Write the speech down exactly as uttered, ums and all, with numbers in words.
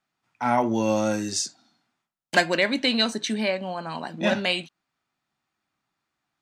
I was... Like, with everything else that you had going on, like, yeah. what made you...